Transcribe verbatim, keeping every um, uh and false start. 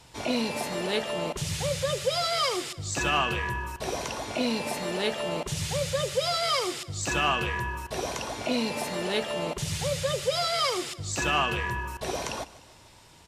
It's liquid. It's liquid. Solid. It's liquid. It's liquid. Solid. It's liquid. It's liquid. Solid.